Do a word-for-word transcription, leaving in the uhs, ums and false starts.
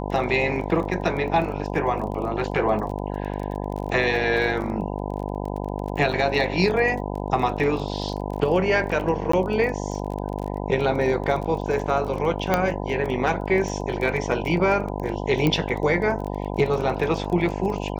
También, creo que también, ah, no, él es peruano, perdón, él es peruano. Eh, el Gadi Aguirre, a Mateus Doria, Carlos Robles. En la mediocampo está Aldo Rocha, Jeremy Márquez, el Gary Saldívar, el, el hincha que juega. Y en los delanteros Julio Furch,